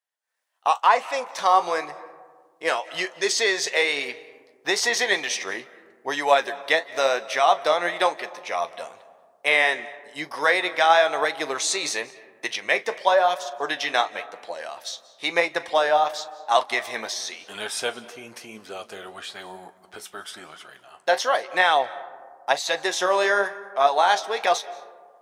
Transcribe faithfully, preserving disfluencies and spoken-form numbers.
Uh, I think Tomlin, you know, you, this is a this is an industry where you either get the job done or you don't get the job done. And you grade a guy on a regular season. Did you make the playoffs or did you not make the playoffs? He made the playoffs. I'll give him a C. And there's seventeen teams out there that wish they were the Pittsburgh Steelers right now. That's right. Now, I said this earlier uh, last week. I'll,